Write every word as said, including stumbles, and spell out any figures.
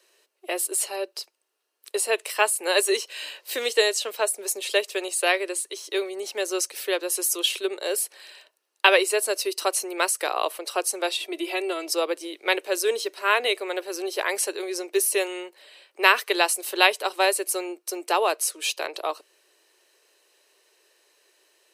Ja, es ist halt, ist halt krass, ne? Also ich fühle mich dann jetzt schon fast ein bisschen schlecht, wenn ich sage, dass ich irgendwie nicht mehr so das Gefühl habe, dass es so schlimm ist. Aber ich setze natürlich trotzdem die Maske auf und trotzdem wasche ich mir die Hände und so. Aber die meine persönliche Panik und meine persönliche Angst hat irgendwie so ein bisschen nachgelassen. Vielleicht auch, weil es jetzt so ein, so ein Dauerzustand auch